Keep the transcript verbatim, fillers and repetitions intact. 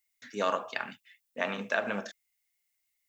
اختيارك يعني، يعني أنت قبل ما